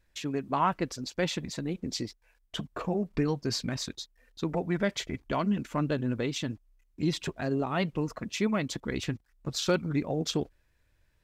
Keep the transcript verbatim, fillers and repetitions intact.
with markets and specialists and agencies to co-build this message. So what we've actually done in front-end innovation is to align both consumer integration, but certainly also